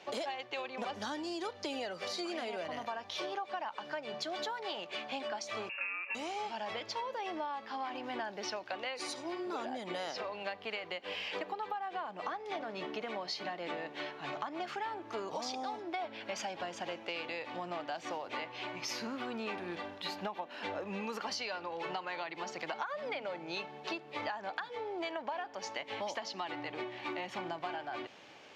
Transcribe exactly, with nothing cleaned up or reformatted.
変えております。何色っていいんやろ、不思議な色やね。このバラ黄色から赤に徐々に変化していくバラで、ちょうど今変わり目なんでしょうかね。そんなんあんねんね。ションが綺麗で、でこのバラがあのアンネの日記でも知られるあのアンネ・フランクを忍んで栽培されているものだそうで、スーブニール、なんか難しいあの名前がありましたけど、アンネの日記、あのアンネのバラとして親しまれてる、えー、そんなバラなんです。